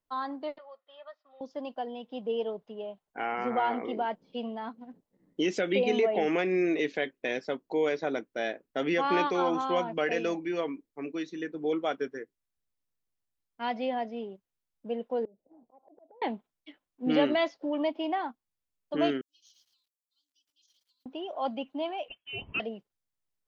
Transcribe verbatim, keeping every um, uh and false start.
कान पे होती है, बस मुंह से निकलने की देर होती है। जुबान की हाँ, बात छीनना। ये सभी के सेम लिए वही। कॉमन इफेक्ट है, सबको ऐसा लगता है। तभी अपने तो हाँ उस वक्त हाँ बड़े सही। लोग भी हम हमको इसीलिए तो बोल पाते थे। हाँ जी हाँ जी। बिल्कुल, आपको पता है जब हम्म। मैं स्कूल में थी ना, तो मैं हम्म। इतनी थी और दिखने में इतनी बड़ी।